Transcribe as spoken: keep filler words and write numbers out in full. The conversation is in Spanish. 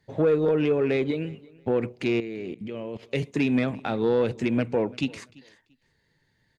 juego League of Legends porque yo streameo, hago streamer por Kick